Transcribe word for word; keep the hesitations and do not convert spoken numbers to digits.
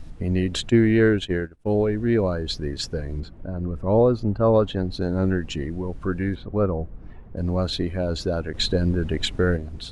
He needs two years here to fully realize these things, and with all his intelligence and energy will produce little unless he has that extended experience.